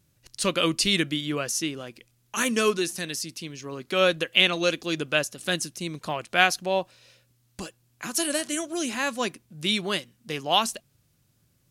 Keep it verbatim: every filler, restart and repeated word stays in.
it took O T to beat U S C. Like, I know this Tennessee team is really good. They're analytically the best defensive team in college basketball. But outside of that, they don't really have, like, the win. They lost